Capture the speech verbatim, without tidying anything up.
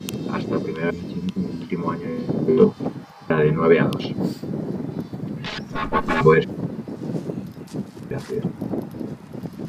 hasta primer último año era de nueve a dos. Pues gracias.